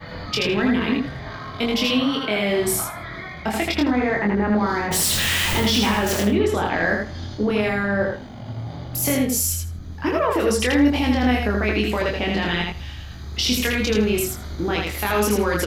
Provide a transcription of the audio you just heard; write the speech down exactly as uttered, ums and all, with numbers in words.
January ninth. And Jamie is a fiction writer and a memoirist, and she has a newsletter where, since, I don't know if it was during the pandemic or right before the pandemic, she started doing these like thousand words